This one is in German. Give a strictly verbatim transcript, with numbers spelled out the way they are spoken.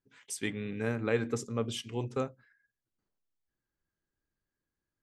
Deswegen, ne, leidet das immer ein bisschen drunter.